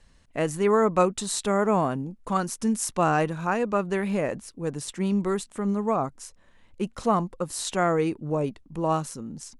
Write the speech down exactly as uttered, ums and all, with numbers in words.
As they were about to start on, Constance spied, high above their heads, where the stream burst from the rocks, a clump of starry white blossoms.